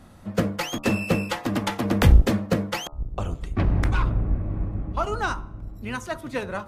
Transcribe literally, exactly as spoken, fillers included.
అరుంధి అరుణా నేను అసలు ఎక్స్పెక్ట్ చేయలేదురా.